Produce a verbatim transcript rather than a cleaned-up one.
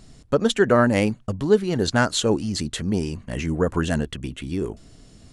But Mister Darnay, oblivion is not so easy to me as you represent it to be to you.